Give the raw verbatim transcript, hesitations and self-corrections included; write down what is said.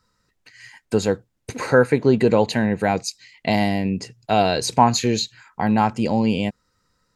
Those are perfectly good alternative routes, and uh, sponsors are not the only answer.